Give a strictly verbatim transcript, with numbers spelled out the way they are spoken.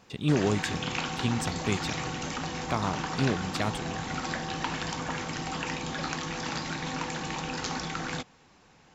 因为我以前听长辈讲，大因为我们家族